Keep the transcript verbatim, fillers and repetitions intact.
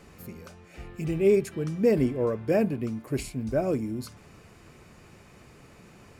In an age when many are abandoning Christian values,